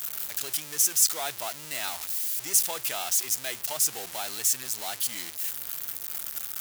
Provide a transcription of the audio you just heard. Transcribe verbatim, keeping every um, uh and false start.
by clicking the subscribe button now. This podcast is made possible by listeners like you.